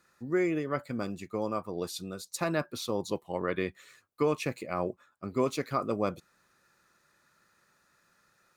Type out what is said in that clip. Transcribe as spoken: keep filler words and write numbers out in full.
Really recommend you go and have a listen. There's ten episodes up already. Go check it out and go check out the web